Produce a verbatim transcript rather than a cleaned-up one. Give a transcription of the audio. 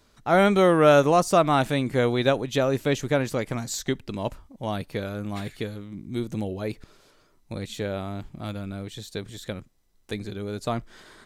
I remember uh, the last time I think uh, we dealt with jellyfish, we kind of just like kind of scooped them up, like uh, and like uh, moved them away, which uh, I don't know, it was just it was just kind of things to do at the time.